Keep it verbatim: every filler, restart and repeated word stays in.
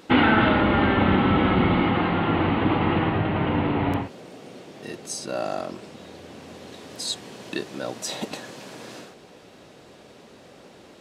It's, uh, it's a bit melted.